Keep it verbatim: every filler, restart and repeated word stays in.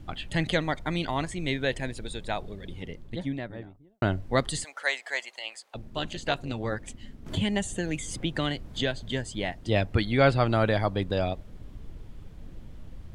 Watch. ten K mark. I mean, honestly, maybe by the time this episode's out, we'll already hit it. Like, yeah, you never maybe. know. We're up to some crazy, crazy things. A bunch of stuff in the works. Can't necessarily speak on it just, just yet. Yeah, but you guys have no idea how big they are.